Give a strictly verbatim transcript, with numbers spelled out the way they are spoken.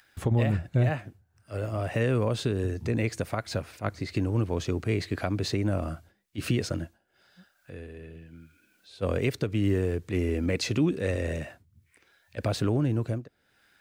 Formodentlig. Ja, ja. ja. Og, og havde jo også den ekstra faktor faktisk i nogle af vores europæiske kampe senere i firserne. Øh, så efter vi blev matchet ud af, af Barcelona i Nou Camp,